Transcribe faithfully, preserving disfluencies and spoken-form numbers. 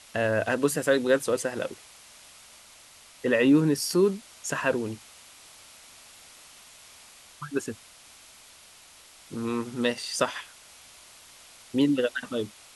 آه بص هسألك بجد سؤال سهل قوي. العيون السود سحروني. واحدة ست. مم، ماشي صح. مين اللي غناها طيب؟